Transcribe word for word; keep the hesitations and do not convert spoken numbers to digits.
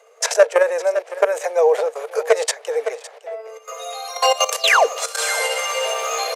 찾아줘야 되는 그런 생각으로서 끝까지 찾게 된 거죠.